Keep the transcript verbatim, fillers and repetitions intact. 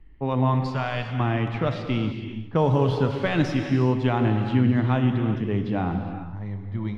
Alongside my trusty co-host of Fantasy Fuel, John Eddie Junior How are you doing today, John? I am doing